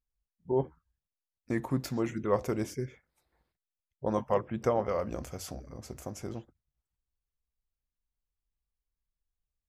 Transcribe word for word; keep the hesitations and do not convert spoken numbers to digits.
Bon, écoute, moi je vais devoir te laisser. On en parle plus tard, on verra bien de toute façon dans cette fin de saison.